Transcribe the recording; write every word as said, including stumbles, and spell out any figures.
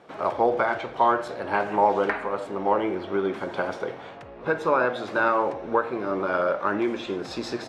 a whole batch of parts and had them all ready for us in the morning is really fantastic. Pencil Labs is now working on uh, our new machine, the C six